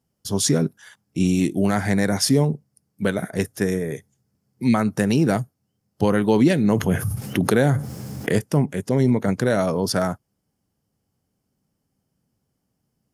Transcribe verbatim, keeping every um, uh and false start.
social y una generación, ¿verdad? Este, mantenida por el gobierno, pues tú creas esto, esto mismo que han creado, o sea,